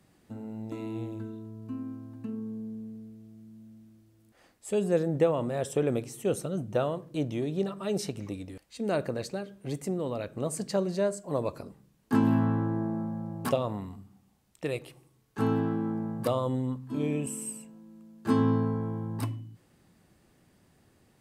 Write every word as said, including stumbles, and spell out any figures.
Sözlerin devamı eğer söylemek istiyorsanız devam ediyor. Yine aynı şekilde gidiyor. Şimdi arkadaşlar ritimli olarak nasıl çalacağız ona bakalım. Dam. Direkt. Dam, üs.